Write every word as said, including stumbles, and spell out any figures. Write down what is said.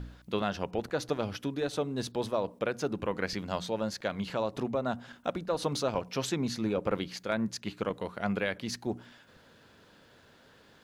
Do nášho podcastového štúdia som dnes pozval predsedu Progresívneho Slovenska Michala Trubana a pýtal som sa ho, čo si myslí o prvých stranických krokoch Andreja Kisku.